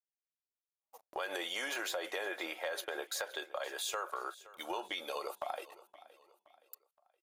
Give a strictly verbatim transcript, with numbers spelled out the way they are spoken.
When the user's identity has been accepted by the server, you will be notified.